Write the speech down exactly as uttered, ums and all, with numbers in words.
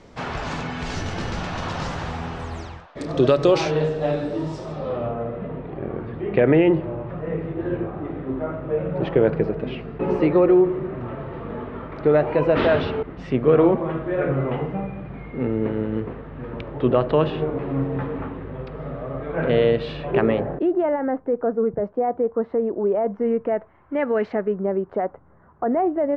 Tudatos, kemény és következetes. Szigorú, következetes, szigorú, mm, tudatos és kemény. Így jellemezték az Újpest játékosai új edzőjüket, Nebojsa Vignjevicset. A negyvenöt